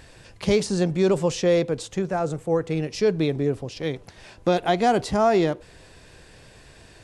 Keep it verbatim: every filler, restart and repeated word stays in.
Case is in beautiful shape. It's two thousand fourteen. It should be in beautiful shape. But I got to tell you,